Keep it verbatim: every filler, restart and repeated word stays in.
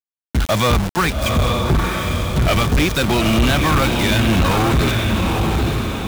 of a breakthrough, of a beat that will never again know the